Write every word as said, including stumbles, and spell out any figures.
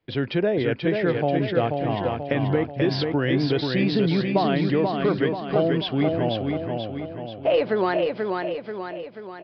Today at Fisher Homes dot com and make this spring the season you find your perfect home sweet home. Hey everyone, hey everyone, hey everyone, hey everyone.